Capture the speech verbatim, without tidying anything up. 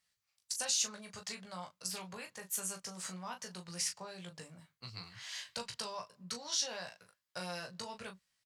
Все, що мені потрібно зробити, це зателефонувати до близької людини. Угу. Тобто дуже е, добре